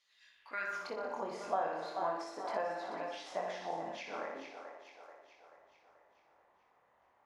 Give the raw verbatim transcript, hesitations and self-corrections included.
Growth typically slows once the toads reach sexual maturity.